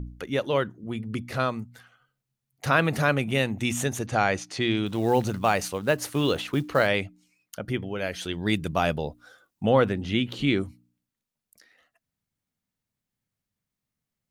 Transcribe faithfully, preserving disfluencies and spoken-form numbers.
But yet, Lord, we become time and time again desensitized to the world's advice. Lord, that's foolish. We pray that people would actually read the Bible more than G Q